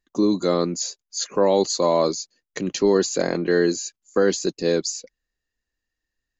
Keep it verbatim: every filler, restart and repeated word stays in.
glue guns, scroll saws, contour sanders, versatives.